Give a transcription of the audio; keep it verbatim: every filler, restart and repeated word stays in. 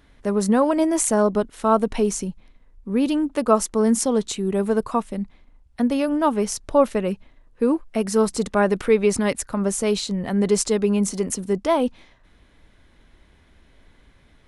There was no one in the cell but Father Pacey, reading the Gospel in solitude over the coffin, and the young novice, Porphyry, who, exhausted by the previous night's conversation and the disturbing incidents of the day,